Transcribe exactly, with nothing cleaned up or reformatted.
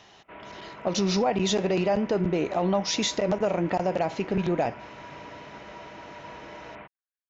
Els usuaris agrairan també el nou sistema d'arrencada gràfica millorat.